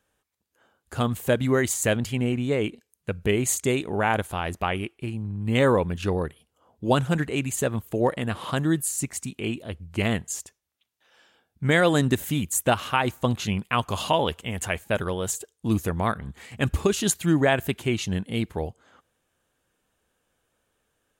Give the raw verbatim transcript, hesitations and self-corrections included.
Come February seventeen eighty-eight, the Bay State ratifies by a narrow majority, one hundred eighty-seven for and one hundred sixty-eight against. Maryland defeats the high-functioning alcoholic anti-federalist Luther Martin and pushes through ratification in April,